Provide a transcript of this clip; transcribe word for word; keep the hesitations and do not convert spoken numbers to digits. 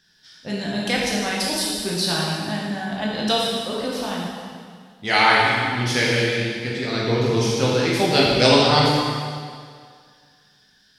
Een, een captain waar je trots op kunt zijn. En, uh, en dat vond ik ook heel fijn. Ja, ik moet zeggen, ik heb die anekdote wel eens verteld. Ik vond er wel een aantal